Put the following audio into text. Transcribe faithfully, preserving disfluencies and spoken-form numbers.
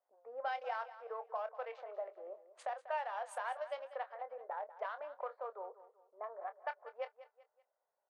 ದಿವಾಳಿ ಆಗ್ತಿರೋ ಕಾರ್ಪೊರೇಷನ್ಗಳಿಗೆ ಸರ್ಕಾರ ಸಾರ್ವಜನಿಕರ ಹಣದಿಂದ ಜಾಮೀನು ಕೊಡಿಸೋದು ನಂಗ್ ರಕ್ತ ಕುದಿಯ